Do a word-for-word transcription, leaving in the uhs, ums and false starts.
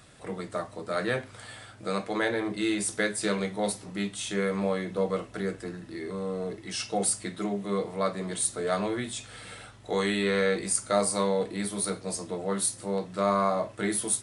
kruga i tako dalje. Da napomenem i specijalni gost bit će moj dobar prijatelj i školski drug Vladimir Stojanović, koji je iskazao izuzetno zadovoljstvo da prisustvuje